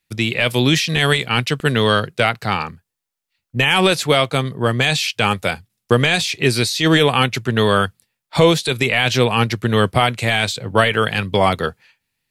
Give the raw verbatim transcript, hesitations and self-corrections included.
the evolutionary entrepreneur dot com. Now let's welcome Ramesh Dantha. Ramesh is a serial entrepreneur, host of the Agile Entrepreneur podcast, a writer and blogger.